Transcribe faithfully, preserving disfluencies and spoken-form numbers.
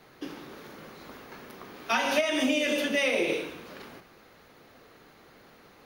I came here today